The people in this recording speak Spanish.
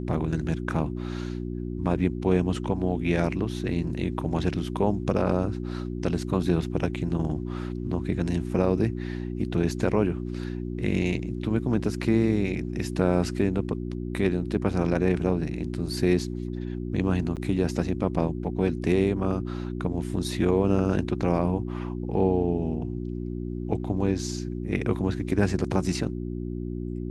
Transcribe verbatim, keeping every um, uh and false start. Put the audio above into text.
pago en el mercado. Más bien podemos como guiarlos en, en cómo hacer sus compras, darles consejos para que no, no caigan en fraude y todo este rollo. Eh, tú me comentas que estás queriendo, pa- queriéndote pasar al área de fraude, entonces me imagino que ya estás empapado un poco del tema, cómo funciona en tu trabajo o, o cómo es, eh, o cómo es que quieres hacer la transición.